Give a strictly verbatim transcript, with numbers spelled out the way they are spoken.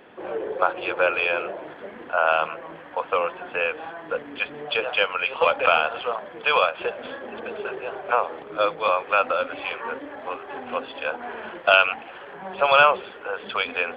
Machiavellian, um, authoritative, but just, just generally quite bad. As well. Do I? Since it's been said, yeah. Oh, uh, well, I'm glad that I've assumed a positive posture. Um, someone else has tweeted in